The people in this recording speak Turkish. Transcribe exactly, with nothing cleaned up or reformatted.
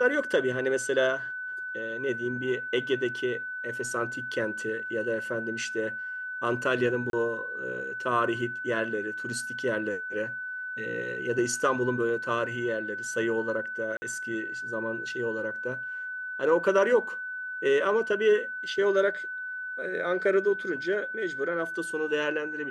zorluklar yok tabii. Hani mesela e, ne diyeyim, bir Ege'deki Efes Antik Kenti ya da efendim işte Antalya'nın bu e, tarihi yerleri, turistik yerleri e, ya da İstanbul'un böyle tarihi yerleri, sayı olarak da eski zaman şey olarak da hani o kadar yok. E, ama tabii şey olarak e, Ankara'da oturunca mecburen hafta sonu değerlendirebiliyoruz.